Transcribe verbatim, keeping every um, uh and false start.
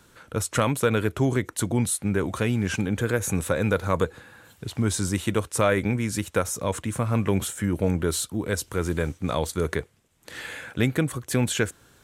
dass Trump seine Rhetorik zugunsten der ukrainischen Interessen verändert habe. Es müsse sich jedoch zeigen, wie sich das auf die Verhandlungsführung des U S-Präsidenten auswirke. Linken-Fraktionschef